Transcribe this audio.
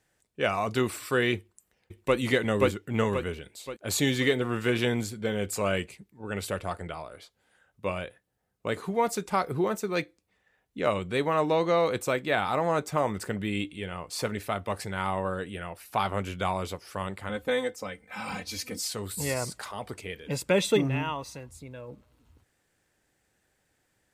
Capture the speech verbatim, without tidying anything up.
Yeah, I'll do it for free, but you get no but, res- no but, revisions. But, as soon as you get into revisions, then it's like, we're going to start talking dollars. But like, who wants to talk, who wants to like, yo, they want a logo. It's like, yeah, I don't want to tell them it's going to be, you know, seventy-five bucks an hour, you know, five hundred dollars up front kind of thing. It's like, ah, it just gets so yeah. complicated. Especially mm-hmm. now since, you know,